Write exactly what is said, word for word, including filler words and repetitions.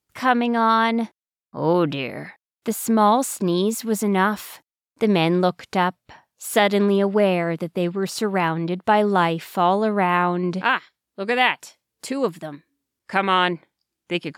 coming on. Oh dear. The small sneeze was enough. The men looked up, suddenly aware that they were surrounded by life all around. Ah, look at that. Two of them. Come on. They could